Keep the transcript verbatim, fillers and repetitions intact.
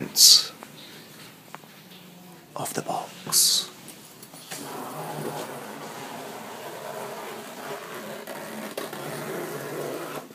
of the box.